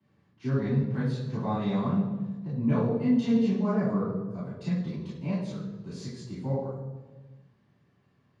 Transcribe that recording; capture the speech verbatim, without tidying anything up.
Jurgen, Prince Trebanian, had no intention whatever of attempting to answer the sixty-four.